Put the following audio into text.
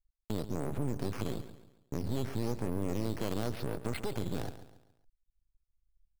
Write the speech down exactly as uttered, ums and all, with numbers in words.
Нет, неужели ты хрень? Если это не реинкарнация, то что тогда?